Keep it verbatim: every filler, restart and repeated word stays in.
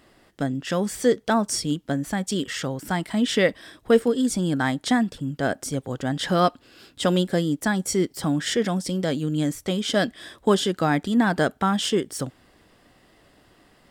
本周四道奇本赛季首赛开始，恢复疫情以来暂停的接驳专车，球迷可以再次从市中心的 Union Station 或是 Gardena 的巴士走